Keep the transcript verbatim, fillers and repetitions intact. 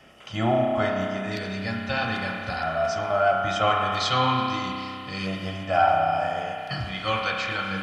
Chiunque gli chiedeva di cantare, cantava. Se uno aveva bisogno di soldi, eh, glieli dava. Eh. Mi ricordo a Ciro